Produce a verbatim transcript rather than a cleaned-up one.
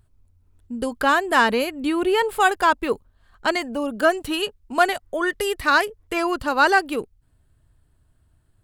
દુકાનદારે durian ફળ કાપ્યું અને દુર્ગંધથી મને ઊલટી થાય તેવું થવા લાગ્યું.